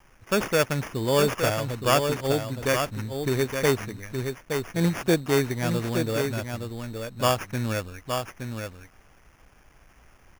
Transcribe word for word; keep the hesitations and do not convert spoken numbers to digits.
first reference to Laura's child had brought the old dejection to his face again, to his face, and he stood gazing out of the window at nothing, lost in reverie, lost in reverie.